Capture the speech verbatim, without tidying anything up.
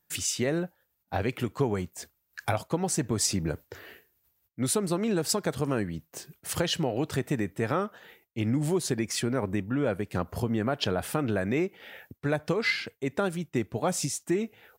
officielle avec le Koweït. Alors comment c'est possible? Nous sommes en mille neuf cent quatre-vingt-huit, fraîchement retraité des terrains et nouveau sélectionneur des Bleus avec un premier match à la fin de l'année. Platoche est invité pour assister